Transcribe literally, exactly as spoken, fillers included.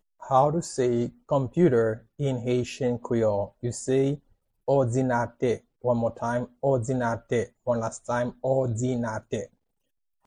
how to say computer in Haitian Creole. You say ordinateur. One more time, ordinateur. One last time, ordinateur.